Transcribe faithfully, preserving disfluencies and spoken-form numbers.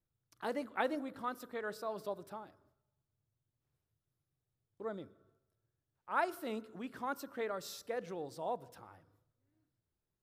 I think, I think we consecrate ourselves all the time. What do I mean? I think we consecrate our schedules all the time.